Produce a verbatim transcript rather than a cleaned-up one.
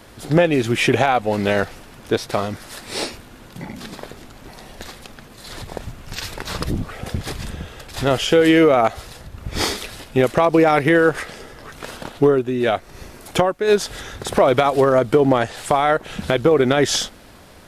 as many as we should have on there this time. And I'll show you, uh, you know, probably out here where the uh, tarp is, it's probably about where I build my fire. I build a nice